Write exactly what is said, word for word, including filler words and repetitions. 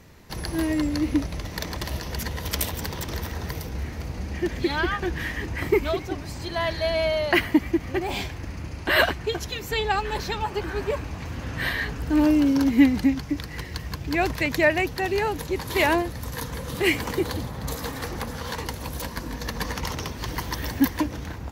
Ya ne otobüsçülerle ne hiç kimseyle anlaşamadık bugün. Ay. Yok tekerlekleri yok, git ya.